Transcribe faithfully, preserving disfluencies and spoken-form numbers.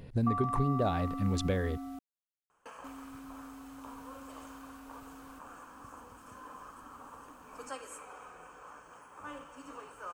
Then the good queen died and was buried.